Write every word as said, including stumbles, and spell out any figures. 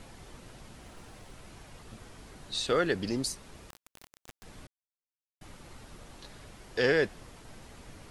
Şöyle bilim, evet,